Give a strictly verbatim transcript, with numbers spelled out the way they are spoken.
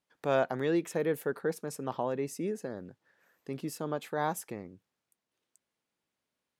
But I'm really excited for Christmas and the holiday season. Thank you so much for asking.